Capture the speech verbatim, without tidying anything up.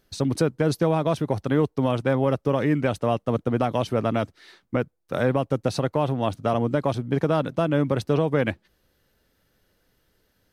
Mutta se tietysti on vähän kasvikohtainen juttu, että ei voida tuoda Intiasta välttämättä mitään kasvia tänne, että me ei välttämättä saada kasvamaan sitä täällä, mutta ne kasvit, mitkä tänne ympäristöön sopii, niin